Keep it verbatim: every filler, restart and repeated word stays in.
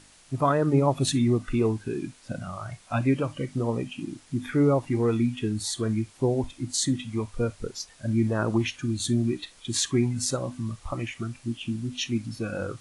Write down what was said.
If I am the officer you appeal to, said I, I do not acknowledge you. You threw off your allegiance when you thought it suited your purpose, and you now wish to resume it to screen yourself from a punishment which you richly deserve.